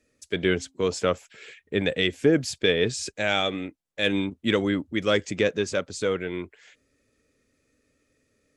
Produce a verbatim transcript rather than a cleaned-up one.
been doing some cool stuff in the AFib space. Um, and, you know, we, we'd like to get this episode and